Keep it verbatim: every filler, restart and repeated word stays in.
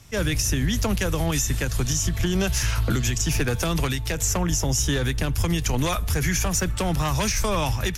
Avec ses huit encadrants et ses quatre disciplines, l'objectif est d'atteindre les quatre cents licenciés avec un premier tournoi prévu fin septembre à Rochefort. Et